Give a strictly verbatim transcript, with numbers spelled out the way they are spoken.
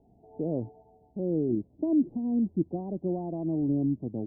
So, hey, sometimes you gotta go out on a limb for the